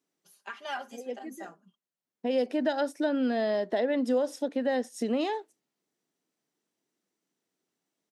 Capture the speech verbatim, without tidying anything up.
احلى قصدي هي سويت اند كده ساور. هي كده اصلا، آه، تقريبا دي وصفة كده صينية.